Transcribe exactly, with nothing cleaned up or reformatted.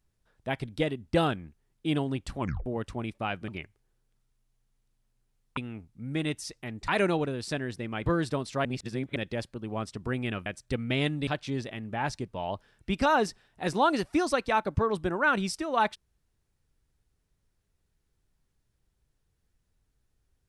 that could get it done in only twenty-four, twenty-five minute game. Minutes, and I don't know what other centers they might. Spurs don't strike me as a that desperately wants to bring in a that's demanding touches and basketball, because as long as it feels like Jakob Poeltl's been around, he's still actually